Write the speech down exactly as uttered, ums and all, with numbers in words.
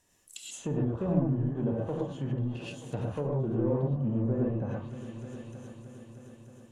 C'est le préambule de la force publique, la force de l'ordre du nouvel État.